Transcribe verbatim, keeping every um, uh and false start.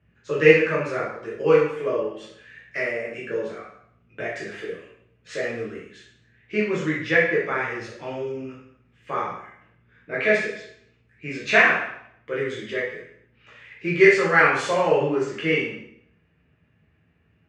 So David comes out, the oil flows, and he goes out back to the field. Samuel leaves. He was rejected by his own father. Now catch this. He's a child, but he was rejected. He gets around Saul, who is the king,